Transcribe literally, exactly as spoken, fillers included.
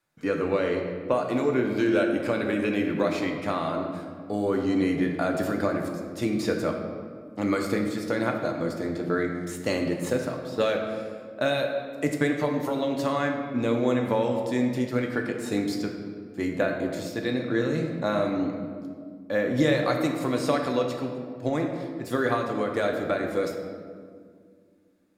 the other way. But in order to do that, you kind of either needed Rashid Khan or you needed a different kind of team setup. And most teams just don't have that. Most teams are very standard setups. So uh, it's been a problem for a long time. No one involved in T twenty cricket seems to be that interested in it, really. Um, uh, yeah, I think from a psychological point, it's very hard to work out if you're batting first